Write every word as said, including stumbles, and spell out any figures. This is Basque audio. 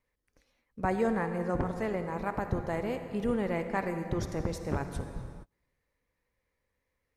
Baionan edo Bordelen harrapatuta ere, Irunera ekarri dituzte beste batzuk.